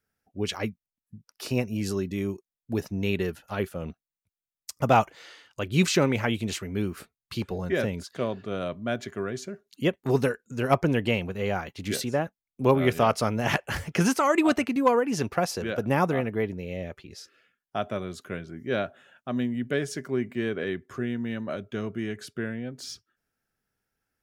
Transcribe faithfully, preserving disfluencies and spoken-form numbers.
which I can't easily do with native iPhone. About like you've shown me how you can just remove people and yeah, things. It's called uh, Magic Eraser. Yep. Well, they're they're up in their game with A I. Did you yes. see that? What were your uh, thoughts yeah. on that? Because it's already what they could do already is impressive, yeah. but now they're integrating the A I piece. I thought it was crazy. Yeah. I mean, you basically get a premium Adobe experience